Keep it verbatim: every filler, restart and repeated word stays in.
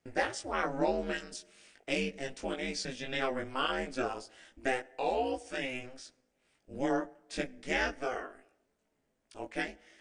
That's why Romans eight and twenty-eight, Sister Janelle, reminds us that all things work together. Okay?